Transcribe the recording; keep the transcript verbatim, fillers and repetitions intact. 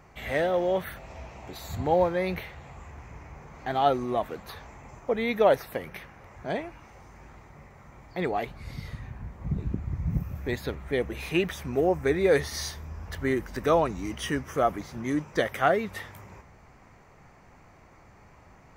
hair off this morning, and I love it. What do you guys think? Eh? Anyway, there's, a, there'll be heaps more videos to be to go on YouTube throughout this new decade.